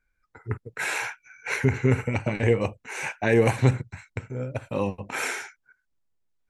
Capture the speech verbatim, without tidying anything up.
ايوه ايوه اه